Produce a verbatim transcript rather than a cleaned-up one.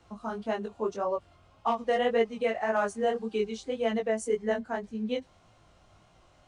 Xankəndi, Xocalı, Ağdərə və digər ərazilər bu gedişlə, yəni bəhs edilən kontingent